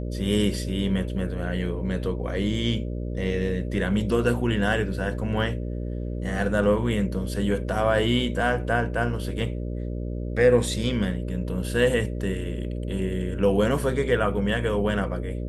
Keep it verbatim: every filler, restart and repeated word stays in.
Sí, sí, me, me, me, yo- me tocó ahí eh, tirar mis dotes culinarias, tú sabes cómo es, mierda, loco, y entonces yo estaba ahí, tal, tal, tal, no sé qué. Pero sí, man, que entonces, este, eh, lo bueno fue que, que la comida quedó buena, ¿para qué?